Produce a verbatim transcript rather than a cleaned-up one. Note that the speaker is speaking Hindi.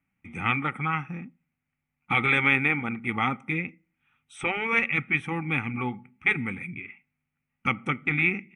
ध्यान रखना है। अगले महीने मन की बात के सौवें एपिसोड में हम लोग फिर मिलेंगे। तब तक के लिए